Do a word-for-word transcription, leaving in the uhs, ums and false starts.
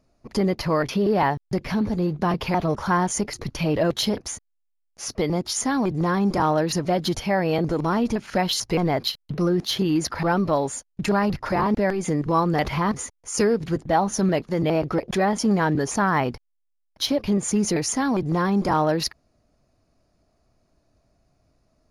Tuna tortilla, accompanied by Kettle Classics potato chips. Spinach salad nine dollars. A vegetarian delight of fresh spinach, blue cheese crumbles, dried cranberries and walnut halves, served with balsamic vinaigrette dressing on the side. Chicken Caesar salad nine dollars.